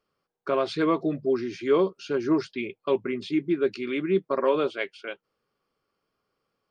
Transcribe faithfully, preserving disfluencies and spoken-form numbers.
que la seva composició s'ajusti al principi d'equilibri per raó de sexe.